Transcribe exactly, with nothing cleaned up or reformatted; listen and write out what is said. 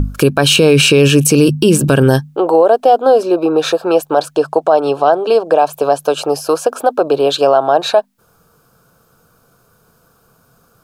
скрепощающая жителей Истборна. Город и одно из любимейших мест морских купаний в Англии в графстве Восточный Суссекс на побережье Ла-Манша